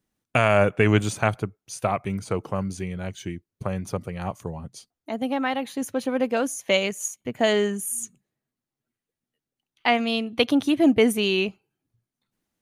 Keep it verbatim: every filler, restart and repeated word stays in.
Uh, they would just have to stop being so clumsy and actually plan something out for once. I think I might actually switch over to Ghostface because, I mean, they can keep him busy